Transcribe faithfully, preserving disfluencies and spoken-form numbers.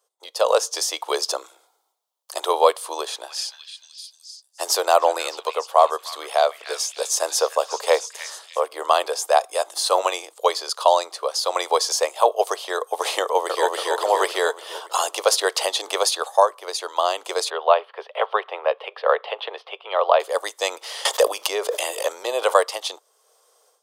You tell us to seek wisdom and to avoid foolishness. And so not only in the book of Proverbs do we have this that sense of like, okay, Lord, you remind us that, yeah, there's so many voices calling to us, so many voices saying, oh, over here, over here, over here, over here, come over here, uh, give us your attention, give us your heart, give us your mind, give us your life, because everything that takes our attention is taking our life. Everything that we give a, a minute of our attention